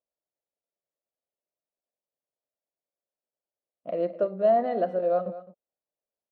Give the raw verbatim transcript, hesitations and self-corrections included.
Hai detto bene, la sapevo.